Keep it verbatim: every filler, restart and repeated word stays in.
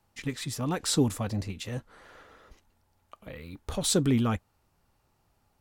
She looks, she said, I like sword fighting, teacher. I possibly like